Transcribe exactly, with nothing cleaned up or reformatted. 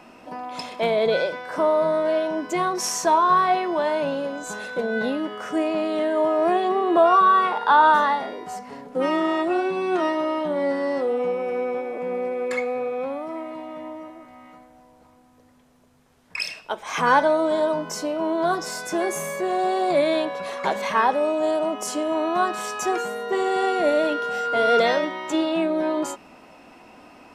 and it going down sideways, and you clearing my eyes. Ooh. I've had a little too much to think, I've had a little too much to think, and empty rooms